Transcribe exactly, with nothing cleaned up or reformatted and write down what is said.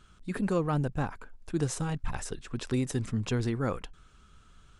You can go around the back, through the side passage which leads in from Jersey Road.